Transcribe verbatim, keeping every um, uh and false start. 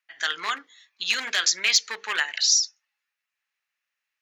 del món i un dels més populars.